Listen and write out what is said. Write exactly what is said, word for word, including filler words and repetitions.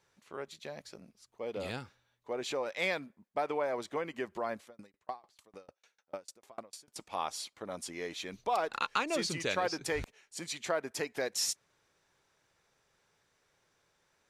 for Reggie Jackson. It's quite a yeah. quite a show. And by the way, I was going to give Brian Fenley props for the uh, Stefano Tsitsipas pronunciation, but I, I know since some you tennis. tried to take since you tried to take that. St-